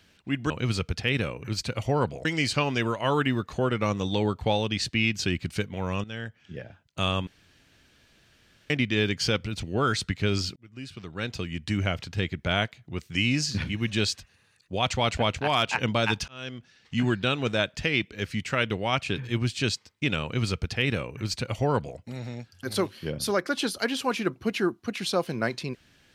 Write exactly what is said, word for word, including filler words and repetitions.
We'd bring, it was a potato. It was t- horrible. Bring these home. They were already recorded on the lower quality speed, so you could fit more on there. Yeah. Um, Andy did, except it's worse because at least with a rental, you do have to take it back. With these, you would just watch, watch, watch, watch, and by the time you were done with that tape, if you tried to watch it, it was just, you know, it was a potato. It was t- horrible. Mm-hmm. And so, yeah. so like, let's just, I just want you to put your put yourself in nineteen